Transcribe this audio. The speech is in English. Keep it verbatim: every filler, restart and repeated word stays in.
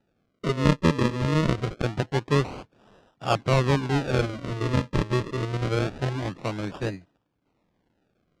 permite definir los estándares a todo el nivel de información.